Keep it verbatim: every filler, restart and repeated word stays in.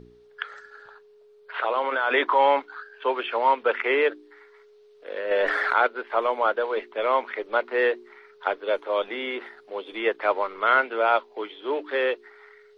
سلام علیکم، صبح شما بخیر. عرض سلام و ادب و احترام خدمت حضرت عالی مجری توانمند و خوش‌ذوق